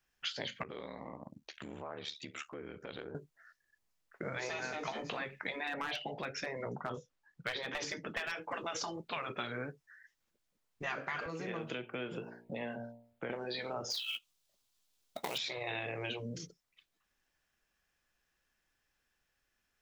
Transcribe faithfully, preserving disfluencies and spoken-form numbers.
Tens para tipo, vários tipos de coisas, estás a ver? Ainda, sim, sim, complexo, sim. ainda é mais complexo ainda, um bocado. Depois ainda tem sempre ter a coordenação motora, estás a ver? Yeah, pernas e mãos. Outra coisa, yeah, pernas e braços. Mas sim, é mesmo.